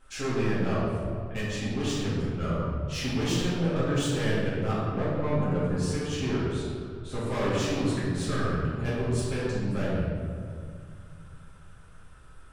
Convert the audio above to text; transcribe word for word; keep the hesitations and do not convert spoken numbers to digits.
Truly enough, and she wished him to know. She wished him to understand that not one moment of his six years, so far as she was concerned, had been spent in vain.